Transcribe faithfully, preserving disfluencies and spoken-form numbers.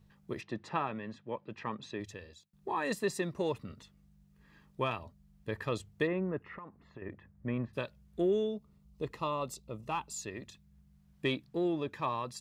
which determines what the trump suit is. Why is this important? Well, because being the trump suit means that all the cards of that suit beat all the cards